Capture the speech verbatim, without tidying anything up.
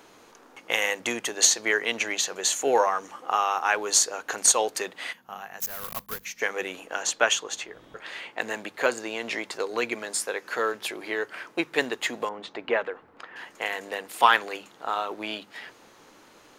And due to the severe injuries of his forearm, uh, I was uh, consulted uh, as our upper extremity uh, specialist here. And then because of the injury to the ligaments that occurred through here, we pinned the two bones together. And then finally, uh, we